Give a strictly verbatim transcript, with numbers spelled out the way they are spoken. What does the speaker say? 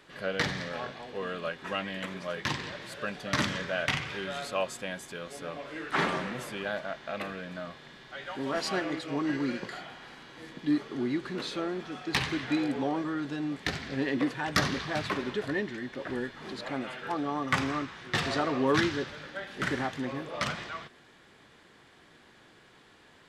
cutting or, or like running, like sprinting, any of that. It was just all standstill. So um, we'll see. I, I I don't really know. Well, last night makes one week. Do, were you concerned that this could be longer than, and, and you've had that in the past with a different injury, but where it just kind of hung on, hung on. Is that a worry that it could happen again?